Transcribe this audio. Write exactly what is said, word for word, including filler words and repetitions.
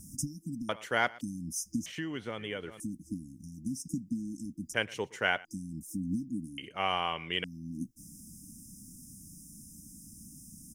A trap shoe is on the other potential trap. Um, you know.